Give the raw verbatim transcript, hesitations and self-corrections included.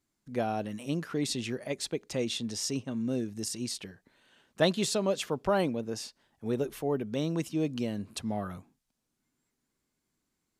God, and increases your expectation to see Him move this Easter. Thank you so much for praying with us, and we look forward to being with you again tomorrow.